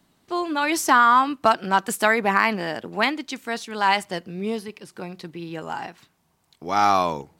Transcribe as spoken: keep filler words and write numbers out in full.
People know your sound, but not the story behind it. When did you first realize that music is going to be your life? Wow.